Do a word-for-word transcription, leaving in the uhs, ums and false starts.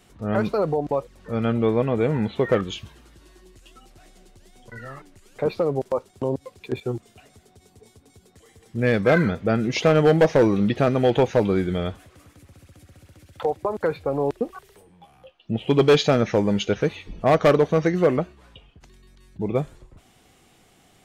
Önemli, kaç tane bomba attın? Önemli olan o değil mi Mustafa kardeşim? Kaç tane bomba attın onu keşfettim. Ne, ben mi? Ben üç tane bomba salladım. Bir tane de molotof salladıydım eve. Toplam kaç tane oldu? Muslu da beş tane sallamış desek. Aa, kar doksan sekiz var lan. Burada.